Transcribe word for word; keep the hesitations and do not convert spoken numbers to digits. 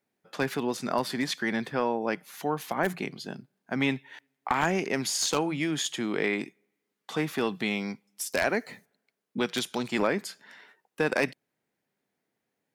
playfield was an L C D screen until like four or five games in. I mean, I am so used to a playfield being static with just blinky lights that I